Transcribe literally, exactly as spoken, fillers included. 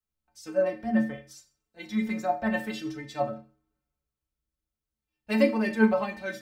so that it benefits. They do things that are beneficial to each other. They think what they're doing behind closed